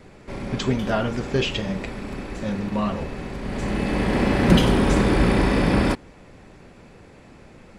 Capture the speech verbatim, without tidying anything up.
between that of the fish tank and the model.